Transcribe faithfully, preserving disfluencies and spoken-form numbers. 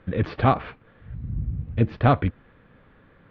It's tough. It's tough.